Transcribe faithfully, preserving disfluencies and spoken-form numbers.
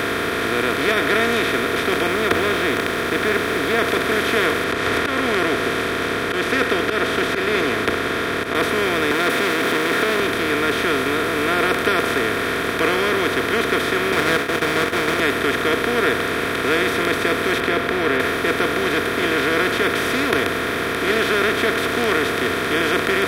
Я ограничен, чтобы мне вложить. Теперь я подключаю вторую руку. То есть это удар с усилением, основанный на физике, механике и на, на, на ротации, провороте. Плюс ко всему я буду, могу менять точку опоры. В зависимости от точки опоры это будет или же рычаг силы, или же рычаг скорости, или же переход